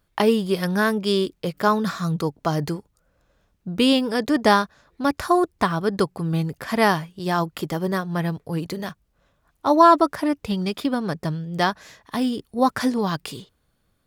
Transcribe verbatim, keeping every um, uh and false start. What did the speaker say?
ꯑꯩꯒꯤ ꯑꯉꯥꯡꯒꯤ ꯑꯦꯀꯥꯎꯟꯠ ꯍꯥꯡꯗꯣꯛꯄ ꯑꯗꯨ ꯕꯦꯡꯛ ꯑꯗꯨꯗ ꯃꯊꯧ ꯇꯥꯕ ꯗꯣꯀꯨꯃꯦꯟꯠ ꯈꯔ ꯌꯥꯎꯈꯤꯗꯕꯅ ꯃꯔꯝ ꯑꯣꯏꯗꯨꯅ ꯑꯋꯥꯕ ꯈꯔ ꯊꯦꯡꯅꯈꯤꯕ ꯃꯇꯝꯗ ꯑꯩ ꯋꯥꯈꯜ ꯋꯥꯈꯤ꯫